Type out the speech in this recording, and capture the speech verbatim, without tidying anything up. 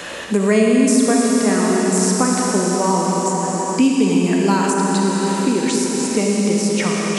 The rain swept down in spiteful volleys, deepening at last into a fierce, steady discharge.